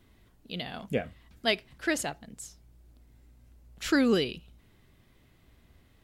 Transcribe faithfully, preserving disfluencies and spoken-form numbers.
you know? Yeah. Like, Chris Evans. Truly.